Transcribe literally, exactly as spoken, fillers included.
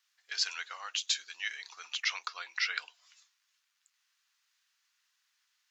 is in regard to the New England Trunkline Trail.